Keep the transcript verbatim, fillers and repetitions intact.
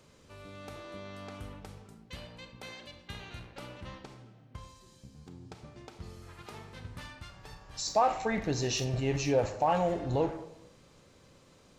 Spot free position gives you a final low